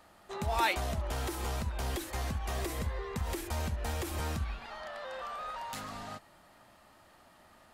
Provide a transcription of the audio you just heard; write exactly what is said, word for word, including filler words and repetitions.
White.